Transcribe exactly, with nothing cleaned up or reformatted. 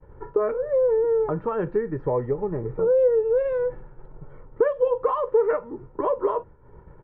But I'm trying to do this while yawning. Please look after him. Blah blah.